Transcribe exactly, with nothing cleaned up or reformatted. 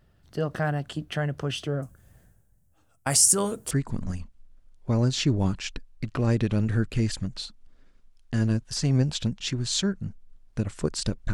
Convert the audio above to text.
still kind of keep trying to push through. I still... Frequently, while as she watched, it glided under her casements, and at the same instant she was certain that a footstep